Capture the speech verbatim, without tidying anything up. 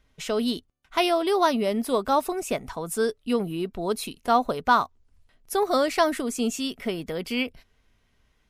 收益，还有六万元做高风险投资，用于博取高回报。综合上述信息可以得知，